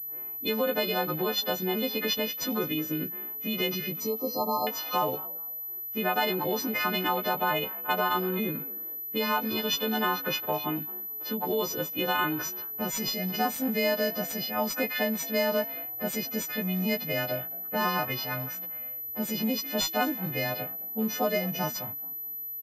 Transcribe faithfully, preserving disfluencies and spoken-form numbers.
Ihr wurde bei ihrer Geburt das männliche Geschlecht zugewiesen. Sie identifiziert sich aber als Frau. Sie war bei dem großen Coming-out dabei, aber anonym. Wir haben ihre Stimme nachgesprochen. Zu groß ist ihre Angst. Dass ich entlassen werde, dass ich ausgegrenzt werde, dass ich diskriminiert werde. Da habe ich Angst. Dass ich nicht verstanden werde und vor der Entlassung.